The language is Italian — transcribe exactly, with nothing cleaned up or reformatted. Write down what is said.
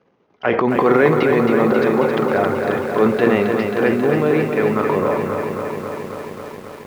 Ai concorrenti venne una matita molto grande, contenente tre numeri e una colonna.